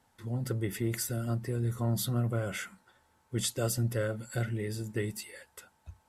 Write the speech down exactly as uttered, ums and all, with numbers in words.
It won't be fixed until the consumer version, which doesn't have a release date yet.